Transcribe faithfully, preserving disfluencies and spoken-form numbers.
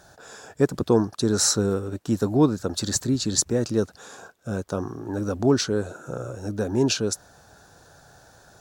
Это потом через какие-то годы, там, через три, через пять лет, там, иногда больше, иногда меньше,